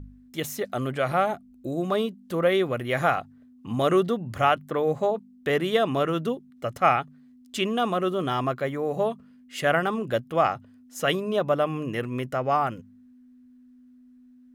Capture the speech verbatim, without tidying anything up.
इत्यस्य अनुजः ऊमैत्तुरैवर्यः मरुदुभ्रात्रोः पेरियमरुदु तथा चिन्नमरुदु नामकयोः शरणं गत्वा सैन्यबलं निर्मितवान्।